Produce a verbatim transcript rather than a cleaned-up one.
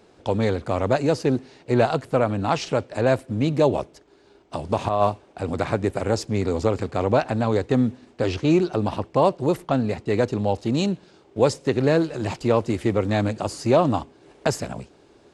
القومية للكهرباء يصل إلى أكثر من عشرة آلاف ميجا وات. أوضح المتحدث الرسمي لوزارة الكهرباء أنه يتم تشغيل المحطات وفقا لاحتياجات المواطنين واستغلال الاحتياطي في برنامج الصيانة السنوي.